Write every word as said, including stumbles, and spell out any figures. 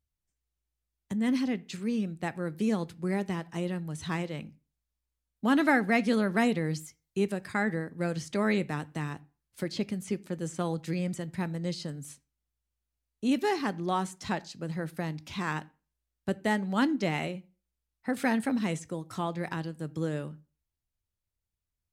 and then had a dream that revealed where that item was hiding. One of our regular writers, Eva Carter, wrote a story about that for Chicken Soup for the Soul, Dreams and Premonitions. Eva had lost touch with her friend Kat, but then one day, her friend from high school called her out of the blue.